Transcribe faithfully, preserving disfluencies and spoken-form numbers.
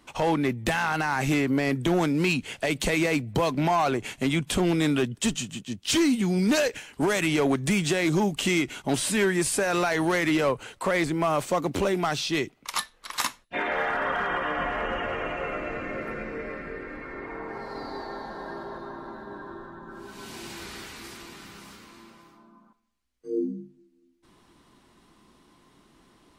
Holding it down out here, man, doing me, aka Buck Marley, and you tune in to G-Unit Radio with D J Who Kid on Sirius Satellite Radio. Crazy motherfucker, play my shit.